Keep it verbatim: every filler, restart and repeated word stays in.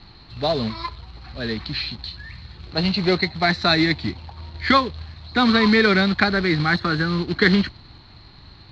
balão. Olha aí, que chique. Pra gente ver o que, que vai sair aqui. Show? Estamos aí melhorando cada vez mais, fazendo o que a gente